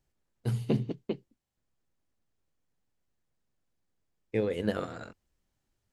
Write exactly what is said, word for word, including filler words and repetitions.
Qué buena, man.